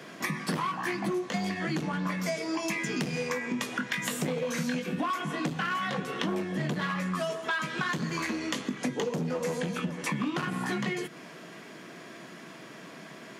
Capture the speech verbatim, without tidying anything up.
Talking to everyone that they meet here, saying it wasn't I who denied your family. Oh no, must have been.